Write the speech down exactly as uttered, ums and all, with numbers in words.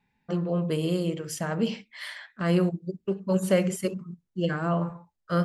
em bombeiro, sabe? Aí o outro consegue ser policial.